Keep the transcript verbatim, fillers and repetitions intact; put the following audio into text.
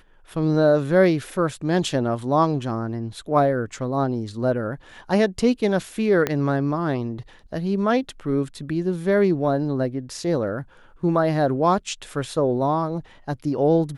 From the very first mention of Long John in Squire Trelawney's letter, I had taken a fear in my mind that he might prove to be the very one-legged sailor whom I had watched for so long at the old